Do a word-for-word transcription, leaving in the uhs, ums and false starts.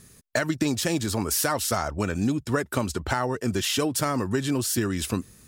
Everything changes on the South Side when a new threat comes to power in the Showtime original series from